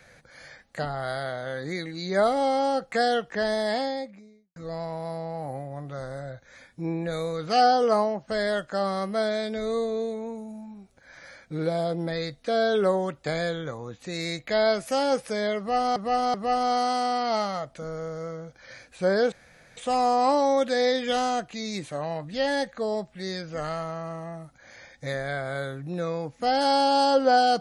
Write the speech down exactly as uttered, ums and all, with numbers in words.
car il y a quelqu'un qui gronde. Nous allons faire comme nous. Le maître de l'hôtel aussi que sa servante, ce sont des gens qui sont bien complaisants. Elle nous fait le